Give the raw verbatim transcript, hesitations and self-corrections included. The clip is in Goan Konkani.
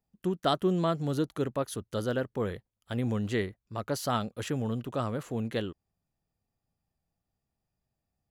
तूं तातूंत मात मजत करपाक सोदता जाल्यार पळय, आनी म्हणजे, म्हाका सांग अशें म्हुणून तुका हांवें फोन केल्लो.